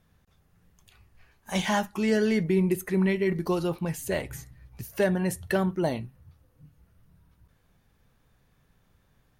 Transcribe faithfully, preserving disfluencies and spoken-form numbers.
I have clearly been discriminated because of my sex, the feminists complain.